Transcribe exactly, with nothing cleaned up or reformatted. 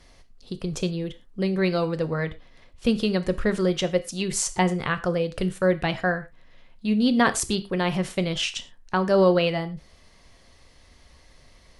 he continued, lingering over the word, thinking of the privilege of its use as an accolade conferred by her. "You need not speak when I have finished. I'll go away then."